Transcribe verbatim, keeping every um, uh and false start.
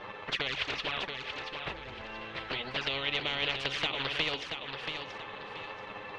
Situation as well. Situation as well. Green has already married after sat on the field. Sat on the field.